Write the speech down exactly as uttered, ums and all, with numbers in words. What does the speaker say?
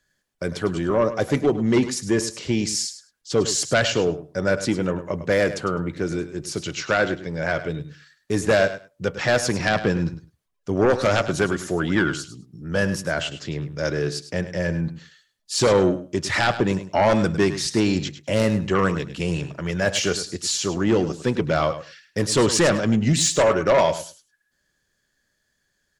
in terms of your own. I think what makes this case so special, and that's even a, a bad term because it, it's such a tragic thing that happened, is that the passing happened. The World Cup happens every four years, men's national team, that is. And, and so it's happening on the big stage and during a game. I mean, that's just, it's surreal to think about. And so, Sam, I mean, you started off